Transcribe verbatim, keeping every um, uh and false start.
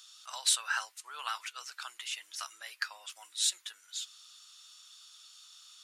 also help rule out other conditions that may cause one's symptoms.